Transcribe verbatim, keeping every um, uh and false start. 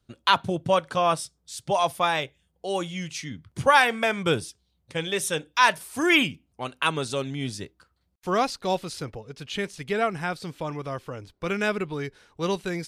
Apple Podcasts, Spotify, or YouTube. Prime members can listen ad-free on Amazon Music. For us, golf is simple. It's a chance to get out and have some fun with our friends. But inevitably, little things